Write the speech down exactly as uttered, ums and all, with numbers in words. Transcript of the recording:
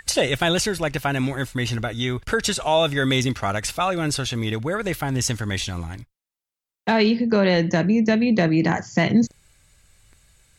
Today, if my listeners would like to find out more information about you, purchase all of your amazing products, follow you on social media, where would they find this information online? Uh, you could go to w w w dot sentence